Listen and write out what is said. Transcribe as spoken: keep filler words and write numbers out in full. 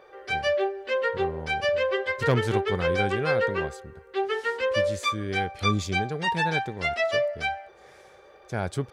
네, 어, 부담스럽거나 이러지는 않았던 것 같습니다. 비지스의 변신은 정말 대단했던 것 같죠. 네. 자, 조